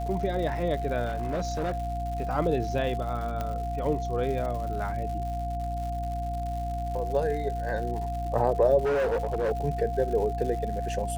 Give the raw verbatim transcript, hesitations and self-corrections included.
يكون في اريحيه كده. الناس هناك بتتعامل ازاي بقى؟ في عنصريه ولا عادي؟ والله يعني هبقى هبقى اكون كداب لو قلت لك ان مفيش عنصريه.